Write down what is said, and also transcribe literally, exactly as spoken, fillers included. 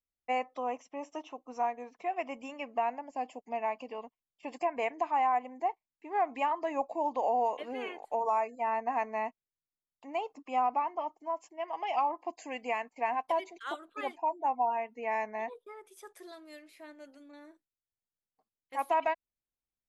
Evet, Doğu Ekspresi de çok güzel gözüküyor ve dediğin gibi ben de mesela çok merak ediyordum. Çocukken benim de hayalimde bilmiyorum bir anda yok oldu o ı, Evet. olay yani hani. Neydi bu ya? Ben de adını hatırlayamam ama Avrupa turuydu yani tren. Hatta Evet çünkü çok Avrupa. yapan da vardı yani. Evet evet hiç hatırlamıyorum şu an adını. Ya Hatta ben